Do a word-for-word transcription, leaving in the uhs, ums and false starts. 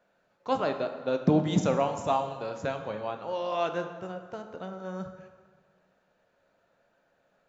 Cause like the the Dolby surround sound, the seven point one, oh, the, the, the, the,